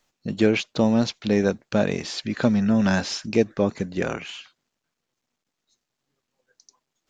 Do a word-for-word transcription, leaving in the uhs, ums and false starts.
George Thomas played at Paris, becoming known as "Get Bucket George".